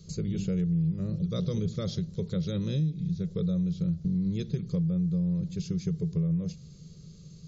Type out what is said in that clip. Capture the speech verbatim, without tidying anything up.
Sergiusza Rябinina. Dwa tomy flaszek pokażemy i zakładamy, że nie tylko będą cieszyły się popularnością.